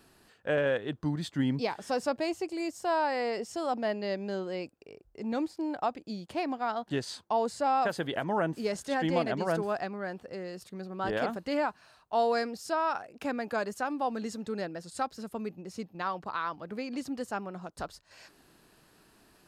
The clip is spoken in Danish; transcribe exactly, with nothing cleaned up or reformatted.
uh, et booty stream. Ja, så, så basically så uh, sidder man uh, med uh, numsen op i kameraet. Yes. Og så... Her ser vi Amaranth. Yes, det her det er en af de store Amaranth-streamere, uh, som er meget yeah. kendt for det her. Og øhm, så kan man gøre det samme, hvor man ligesom donerer en masse subs, og så får man sit navn på armen. Og du ved, ligesom det samme under Hot Tops.